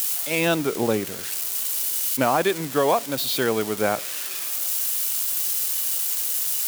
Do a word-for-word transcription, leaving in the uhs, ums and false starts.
and later. Now, I didn't grow up necessarily with that.